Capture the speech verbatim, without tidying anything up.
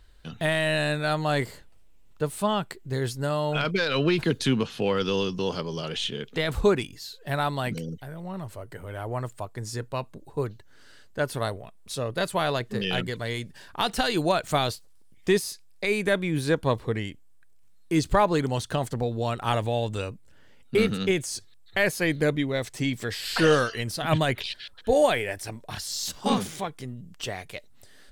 Yeah. And I'm like, the fuck? There's no. I bet a week or two before they'll they'll have a lot of shit. They have hoodies, and I'm like, yeah. I don't want a fucking hoodie. I want a fucking zip up hood. That's what I want. So that's why I like to. Yeah. I get my. I'll tell you what, Faust. This A E W zip up hoodie is probably the most comfortable one out of all of the. It, mm-hmm. It's S A W F T for sure. Inside, I'm like, boy, that's a, a soft fucking jacket.